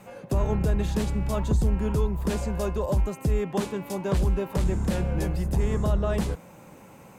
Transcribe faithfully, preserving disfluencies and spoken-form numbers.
Warum deine schlechten Punches ungelogen fressen? Weil du auch das Teebeuteln von der Runde von dem Pen nimm die Themen allein.